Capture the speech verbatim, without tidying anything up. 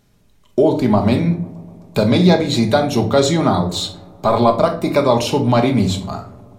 Últimament, també hi ha visitants ocasionals per la pràctica del submarinisme.